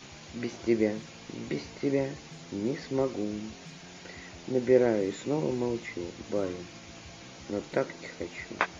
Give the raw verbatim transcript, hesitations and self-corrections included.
Без тебя, без тебя не смогу. Набираю и снова молчу, баю, но так не хочу.